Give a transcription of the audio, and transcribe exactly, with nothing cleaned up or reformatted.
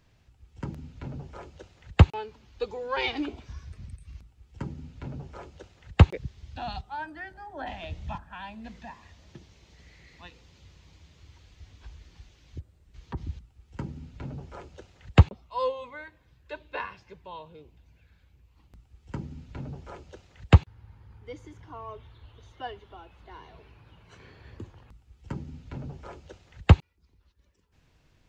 On the granny. Uh, under the leg, behind the back. Like. Over the basketball hoop. This is called the SpongeBob style.